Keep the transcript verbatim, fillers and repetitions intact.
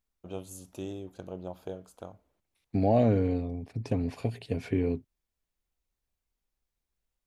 bien visiter ou que tu aimerais bien faire, et cetera. Moi, euh, en fait, il y a mon frère qui a fait euh,